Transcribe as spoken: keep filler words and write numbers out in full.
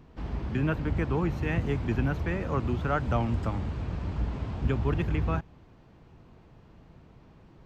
Business पे के दो हिस्से हैं, एक बिजनेस पे और दूसरा डाउनटाउन। जो बुर्ज खलीफा